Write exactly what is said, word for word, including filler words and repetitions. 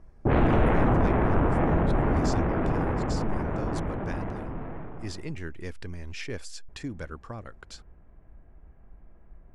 Is injured if demand shifts to better products.